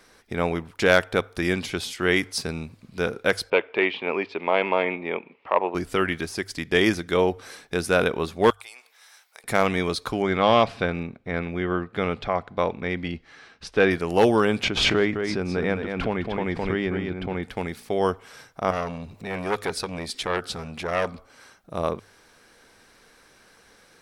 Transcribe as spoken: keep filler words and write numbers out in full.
you know, we've jacked up the interest rates, and the expectation, at least in my mind, you know, probably thirty to sixty days ago, is that it was working. The economy was cooling off, and, and we were going to talk about maybe steady to lower interest rates in the end of twenty twenty-three and into twenty twenty-four. Um, and you look at some of these charts on job uh,